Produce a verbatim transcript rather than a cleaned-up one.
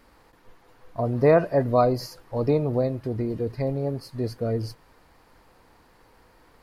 On their advice, Odin went to the Ruthenians disguised.